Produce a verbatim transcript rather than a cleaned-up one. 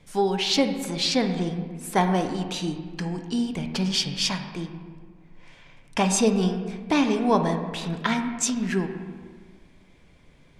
父圣子圣灵三位一体独一的真神上帝，感谢您带领我们平安进入。